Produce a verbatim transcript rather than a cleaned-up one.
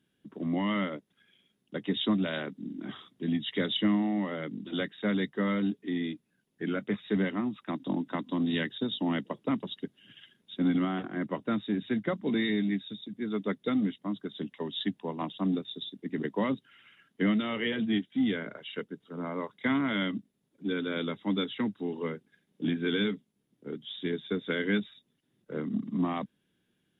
Pour moi, la question de la de l'éducation, euh, de l'accès à l'école et, et de la persévérance quand on quand on y accède sont importants parce que c'est un élément important. C'est, c'est le cas pour les, les sociétés autochtones, mais je pense que c'est le cas aussi pour l'ensemble de la société québécoise. Et on a un réel défi à, à ce chapitre-là. Alors, quand euh, la, la, la Fondation pour euh, les élèves euh, du C S S R S euh, m'a